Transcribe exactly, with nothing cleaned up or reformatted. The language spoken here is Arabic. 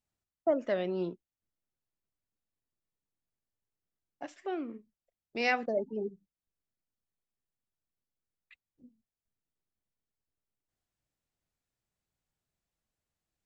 تمانين اصلا. مية وتلاتين.